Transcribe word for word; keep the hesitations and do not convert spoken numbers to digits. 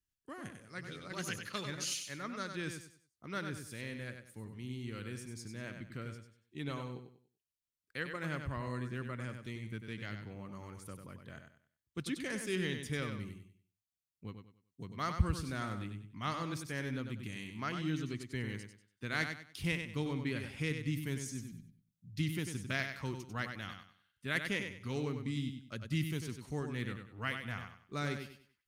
Right. Like, like, like a coach. And, and I'm not just I'm not just saying that for me or this and this and that because, you know, everybody have priorities. Everybody have things that they got going on and stuff like that. But you can't sit here and tell me with, with my personality, my understanding of the game, my years of experience, that I can't go and be a head defensive defensive back coach right now. That I can't go and be a defensive coordinator right now. Like,